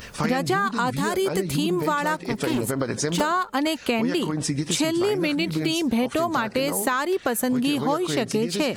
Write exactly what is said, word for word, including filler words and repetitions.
રજા આધારિત થીમવાળા કૂકીઝ, ચા અને કેન્ડી છેલ્લી મિનિટની ભેટો માટે સારી પસંદગી હોઈ શકે છે.